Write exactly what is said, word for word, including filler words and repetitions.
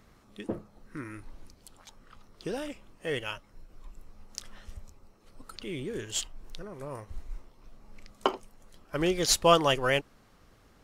Do, hmm. Do they? Maybe not. What could you use? I don't know. I mean, you could spawn like random